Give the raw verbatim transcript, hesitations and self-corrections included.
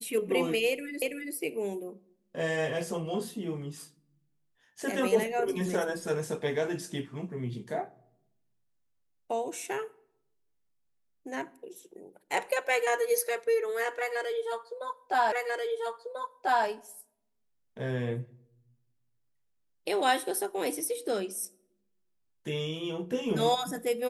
Assisti o Dois. primeiro e o primeiro e o segundo. É, é, são bons filmes. Você É tem bem algum filme nessa, legalzinho. nessa, nessa pegada de escape room pra me indicar? Poxa, na... é porque a pegada de Escape Room é a pegada de Jogos Mortais. Pegada de Jogos Mortais. É, Eu acho que eu só conheço esses dois. tem, eu tenho um. Nossa, teve